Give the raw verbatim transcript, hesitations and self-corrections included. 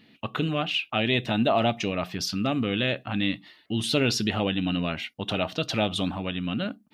akın var. Ayrıyeten de Arap coğrafyasından böyle hani uluslararası bir havalimanı var o tarafta, Trabzon Havalimanı.